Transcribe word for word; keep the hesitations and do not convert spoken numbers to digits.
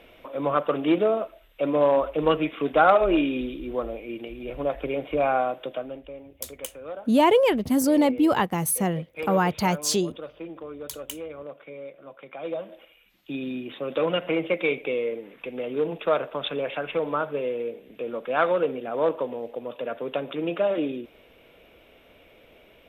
Hemos aprendido, hemos hemos disfrutado y, y bueno, y, y es una experiencia totalmente enriquecedora. Yarinyar da ta zo na biyu a gasar ƙawata ce. Otros cinco y otros diez o los que los que caigan. Y sobre todo una experiencia que, que, que me ayudó mucho a responsabilizarse aún más de, de lo que hago, de mi labor como, como terapeuta en clínica y